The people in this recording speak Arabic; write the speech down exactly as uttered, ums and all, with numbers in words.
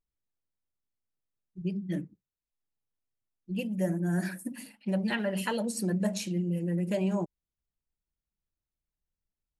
جدا جدا. احنا بنعمل الحله، بص ما تباتش لل- لتاني يوم.